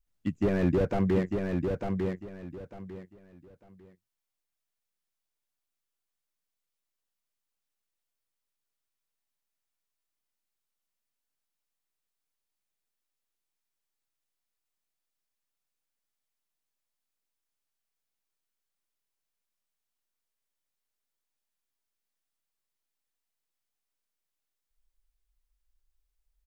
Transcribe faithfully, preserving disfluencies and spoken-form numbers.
Y tiene el día también, tiene el día también, tiene el día también, tiene el día también.